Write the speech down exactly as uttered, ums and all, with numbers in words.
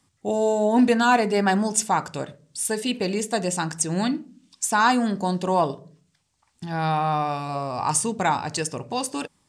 o îmbinare de mai mulți factori. Să fii pe lista de sancțiuni, să ai un control uh, asupra acestor posturi.